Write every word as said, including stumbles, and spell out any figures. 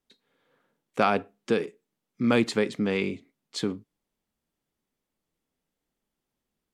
that I, that motivates me to